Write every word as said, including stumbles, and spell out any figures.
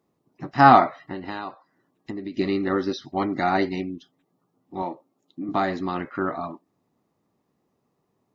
power, and how in the beginning there was this one guy named, well, by his moniker of